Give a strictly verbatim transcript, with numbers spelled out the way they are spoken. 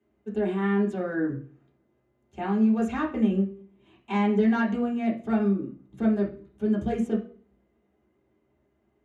with their hands or telling you what's happening, and they're not doing it from from the from the place of